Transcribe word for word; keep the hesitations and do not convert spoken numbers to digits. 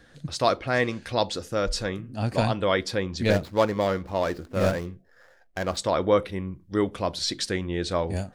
I started playing in clubs at thirteen, okay. like under eighteens events, yeah. running my own parties at thirteen. Yeah. And I started working in real clubs at sixteen years old. Yeah.